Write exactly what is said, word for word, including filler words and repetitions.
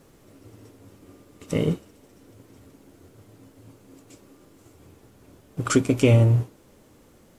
Okay. We click again.